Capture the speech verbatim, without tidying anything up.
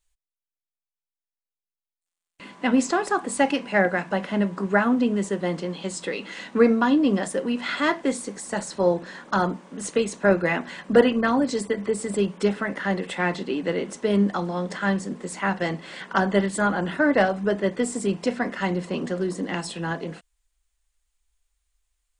Now he starts off the second paragraph by kind of grounding this event in history, reminding us that we've had this successful um, space program, but acknowledges that this is a different kind of tragedy, that it's been a long time since this happened, uh, that it's not unheard of, but that this is a different kind of thing to lose an astronaut in